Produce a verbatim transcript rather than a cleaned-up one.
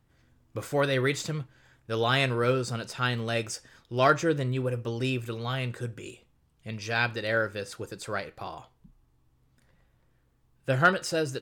Before they reached him, the lion rose on its hind legs, larger than you would have believed a lion could be, and jabbed at Aravis with its right paw. The hermit says that